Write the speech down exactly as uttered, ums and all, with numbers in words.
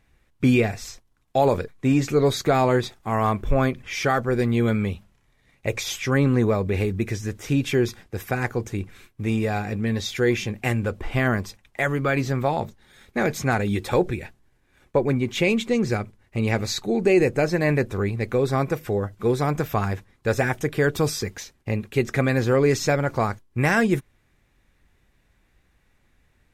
B S. All of it. These little scholars are on point, sharper than you and me. Extremely well behaved because the teachers, the faculty, the uh, administration, and the parents, everybody's involved. Now, it's not a utopia, but when you change things up and you have a school day that doesn't end at three, that goes on to four, goes on to five, does aftercare till six, and kids come in as early as seven o'clock, now you've